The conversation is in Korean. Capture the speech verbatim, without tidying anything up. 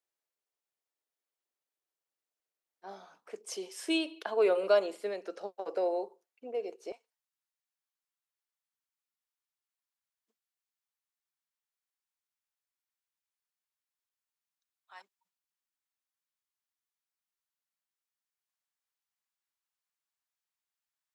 아 그치. 수익하고 연관이 있으면 또 더더욱 힘들겠지. 아이